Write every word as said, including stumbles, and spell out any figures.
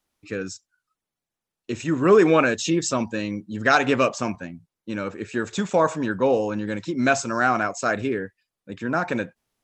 because if you really want to achieve something, you've got to give up something. You know, if, if you're too far from your goal and you're going to keep messing around outside here, like you're not going to